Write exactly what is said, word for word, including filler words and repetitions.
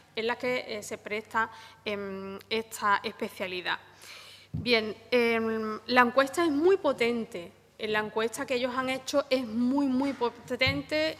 en las que eh, se presta eh, esta especialidad. Bien, eh, la encuesta es muy potente. La encuesta que ellos han hecho es muy, muy potente